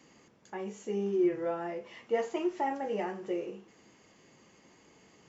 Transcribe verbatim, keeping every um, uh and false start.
I see right they're same family aren't they